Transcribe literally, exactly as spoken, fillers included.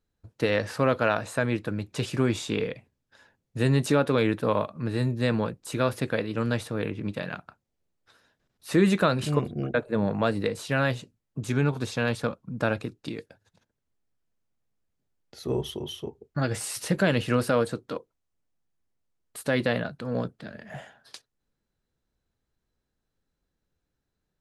で、空から下見るとめっちゃ広いし、全然違うところにいると、もう全然もう違う世界でいろんな人がいるみたいな。数時間飛行機乗るうんうん。だけでもマジで知らないし、自分のこと知らない人だらけっていう。そうそうそう。なんか世界の広さをちょっと伝えたいなと思ったね。